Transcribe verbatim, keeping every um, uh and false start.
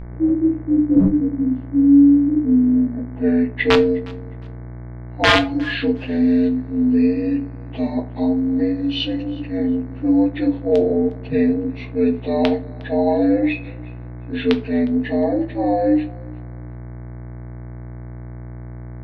Attaching Horizontal with the amazing and beautiful things without toys. You can try toys.